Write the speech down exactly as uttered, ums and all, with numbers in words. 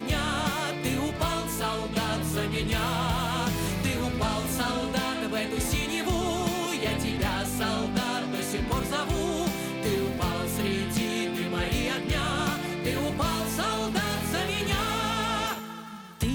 Ты упал, солдат, за меня. Ты упал, солдат, в эту синеву. Я тебя, солдат, до сих пор зову. Ты упал среди дыма и огня. Ты упал, солдат, за меня.